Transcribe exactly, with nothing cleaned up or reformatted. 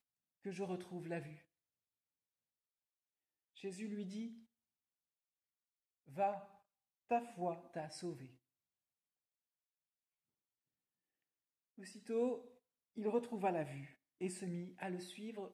que je retrouve la vue. Jésus lui dit, « Va, ta foi t'a sauvé. » Aussitôt, il retrouva la vue et se mit à le suivre